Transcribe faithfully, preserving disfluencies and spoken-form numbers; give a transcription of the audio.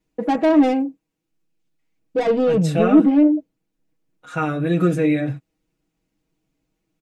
तो पता है क्या ये अच्छा। दूध है? हाँ बिल्कुल सही है।